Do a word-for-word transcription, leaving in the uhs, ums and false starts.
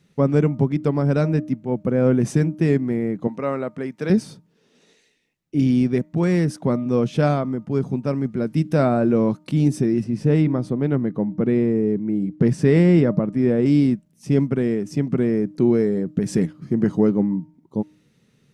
cuando era un poquito más grande, tipo preadolescente, me compraron la Play tres. Y después, cuando ya me pude juntar mi platita, a los quince, dieciséis más o menos, me compré mi P C y a partir de ahí siempre, siempre tuve P C. Siempre jugué con... con...